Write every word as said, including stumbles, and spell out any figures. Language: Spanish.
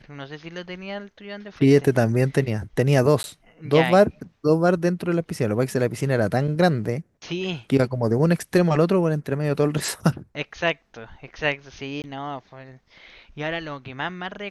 No sé si lo tenía el tuyo de Sí, frente. este también tenía. Tenía dos. Dos Ya, bar, dos bar dentro de la piscina. Lo que pasa es que la piscina era tan grande sí, que iba como de un extremo al otro por entre medio de todo el resort. exacto, exacto, sí, no. Fue... Y ahora lo que más, más